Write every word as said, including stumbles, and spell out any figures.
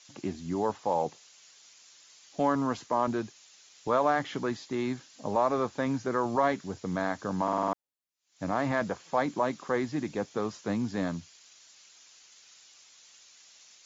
is your fault. Horn responded, "Well, actually, Steve, a lot of the things that are right with the Mac are mine, and I had to fight like crazy to get those things in."